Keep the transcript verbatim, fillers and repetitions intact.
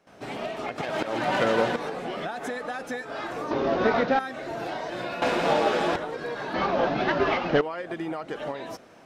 I can't film. Terrible. That's it. That's it. Take your time. Okay, why did he not get points?